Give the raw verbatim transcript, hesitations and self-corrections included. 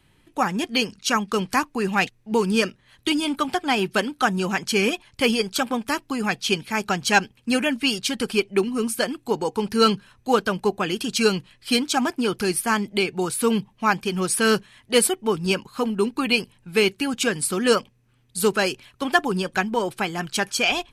quả nhất định trong công tác quy hoạch, bổ nhiệm. Tuy nhiên, công tác này vẫn còn nhiều hạn chế, thể hiện trong công tác quy hoạch triển khai còn chậm. Nhiều đơn vị chưa thực hiện đúng hướng dẫn của Bộ Công Thương, của Tổng cục Quản lý Thị trường, khiến cho mất nhiều thời gian để bổ sung, hoàn thiện hồ sơ, đề xuất bổ nhiệm không đúng quy định về tiêu chuẩn số lượng. Dù vậy, công tác bổ nhiệm cán bộ phải làm chặt chẽ,